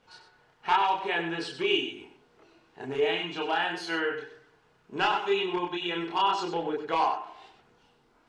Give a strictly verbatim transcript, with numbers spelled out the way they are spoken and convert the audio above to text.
How can this be? And the angel answered, Nothing will be impossible with God.